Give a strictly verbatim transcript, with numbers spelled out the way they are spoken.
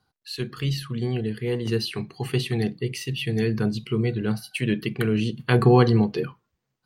Ce prix souligne les réalisations professionnelles exceptionnelles d'un diplômé de l'Institut de technologie agroalimentaire.